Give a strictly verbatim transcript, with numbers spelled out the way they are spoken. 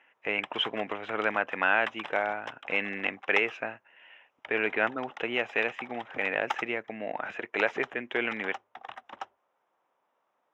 eh, incluso como profesor de matemática, en empresas, pero lo que más me gustaría hacer así como en general sería como hacer clases dentro de la universidad.